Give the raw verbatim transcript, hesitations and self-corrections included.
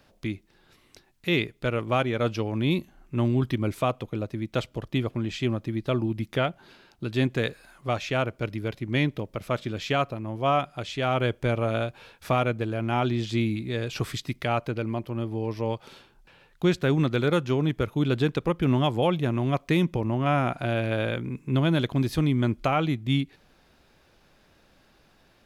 e per varie ragioni, non ultima il fatto che l'attività sportiva con gli sci è un'attività ludica. La gente va a sciare per divertimento, per farci la sciata, non va a sciare per fare delle analisi eh, sofisticate del manto nevoso. Questa è una delle ragioni per cui la gente proprio non ha voglia, non ha tempo, non, ha, eh, non è nelle condizioni mentali di